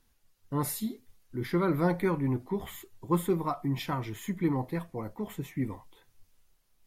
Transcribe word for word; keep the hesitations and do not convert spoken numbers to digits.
Ainsi, le cheval vainqueur d'une course recevra une charge supplémentaire pour la course suivante.